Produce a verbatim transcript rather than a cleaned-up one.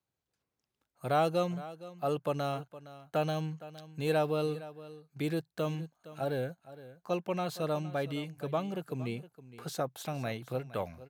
रागम, अल्पना, तनम, निरावल, विरुत्तम आरो कल्पनास्वरम बायदि गोबां रोखोमनि फोसाबस्रांनायफोर दं।